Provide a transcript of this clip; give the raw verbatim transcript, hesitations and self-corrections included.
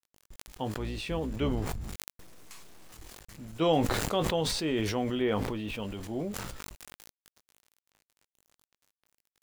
en position debout. Donc, quand on sait jongler en position debout,